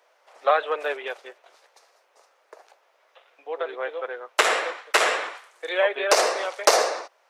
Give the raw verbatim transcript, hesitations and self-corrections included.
last बंदा है भैया से बोट रिवाइव करेगा रिवाइव दे रहा हूं यहां पे